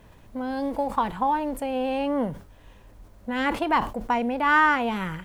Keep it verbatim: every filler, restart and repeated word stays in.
มึงกูขอโทษจริงๆนะที่แบบกูไปไม่ได้อ่ะ